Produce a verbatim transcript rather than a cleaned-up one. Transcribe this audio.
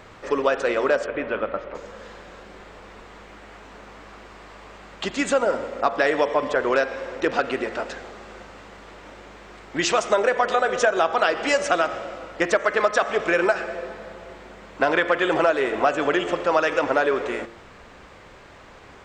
फुलवायचा एवढ्यासाठी जगत असतात. किती जण आपल्या आई बापांच्या डोळ्यात ते भाग्य देतात. विश्वास नांगरे पाटलांना विचारलं, आपण आयपीएस झालात, याच्या पाठीमागची आपली प्रेरणा? नांगरे पाटील म्हणाले, माझे वडील फक्त मला एकदा म्हणाले होते,